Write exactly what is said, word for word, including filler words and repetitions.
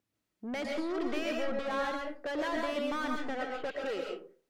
मैसूर दे वोडियार कला दे मान संरक्षक थे।